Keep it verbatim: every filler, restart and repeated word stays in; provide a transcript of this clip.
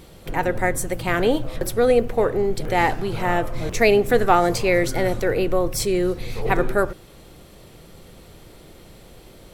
other parts of the county. It's really important that we have training for the volunteers and that they're able to have appropriate